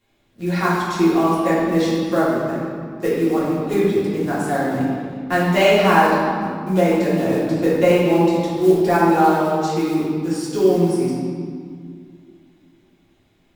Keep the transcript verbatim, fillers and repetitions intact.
you have to ask their permission for everything that you want included in that ceremony. And they had made a note that they wanted to walk down the aisle to the Stormzy's